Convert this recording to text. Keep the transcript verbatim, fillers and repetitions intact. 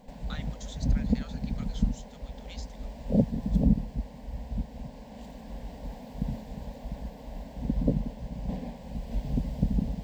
hay muchos extranjeros aquí porque es un sitio muy turístico.